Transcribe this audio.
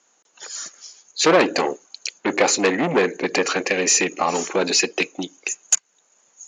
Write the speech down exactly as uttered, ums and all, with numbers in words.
Cela étant, le personnel lui-même peut être intéressé par l'emploi de cette technique.